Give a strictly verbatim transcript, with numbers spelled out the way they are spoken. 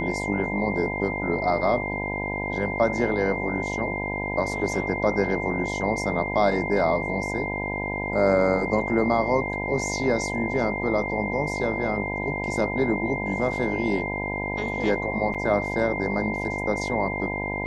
les soulèvements des peuples arabes. J'aime pas dire les révolutions parce que c'était pas des révolutions, ça n'a pas aidé à avancer. Euh, donc le Maroc aussi a suivi un peu la tendance. Il y avait un groupe qui s'appelait le groupe du vingt février qui a Mhm. commencé à faire des manifestations un peu